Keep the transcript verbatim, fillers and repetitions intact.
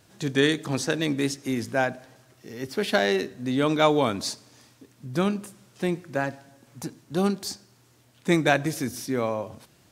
today concerning this is that, especially the younger ones, don't think that, don't think that this is your